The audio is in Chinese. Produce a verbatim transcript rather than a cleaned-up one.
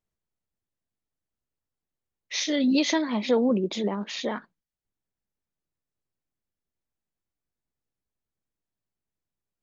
是医生还是物理治疗师啊？